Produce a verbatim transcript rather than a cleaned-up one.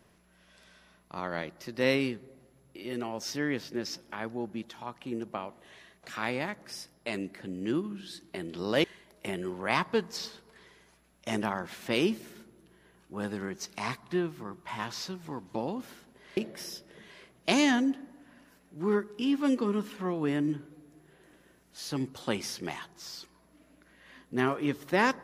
All right, today, in all seriousness, I will be talking about kayaks and canoes and lakes and rapids and our faith, whether it's active or passive or both. And we're even going to throw in some placemats. Now, if that